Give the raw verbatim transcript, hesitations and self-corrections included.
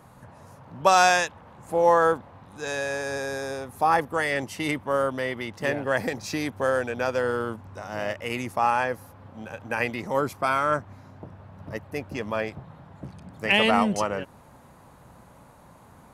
but for uh, five grand cheaper, maybe ten yeah. grand cheaper, and another uh, eighty-five, ninety horsepower, I think you might think and about one of